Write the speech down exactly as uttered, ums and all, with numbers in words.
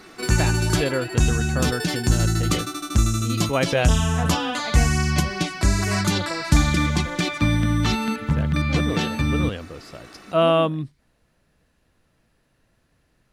fast sitter that the returner can uh, take a swipe at. As long as, I guess, there's, there's both sides, right? Exactly. Literally, literally on both sides. Um,